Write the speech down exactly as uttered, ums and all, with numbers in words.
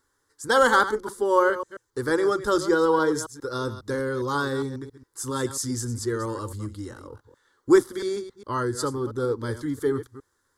It's never happened before. If anyone tells you otherwise, uh, they're lying. It's like season zero of Yu-Gi-Oh! With me are some of the my three favorite